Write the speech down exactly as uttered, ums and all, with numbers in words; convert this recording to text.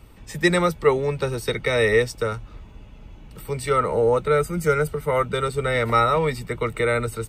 Si tiene más preguntas acerca de esta función o otras funciones, por favor denos una llamada o visite cualquiera de nuestras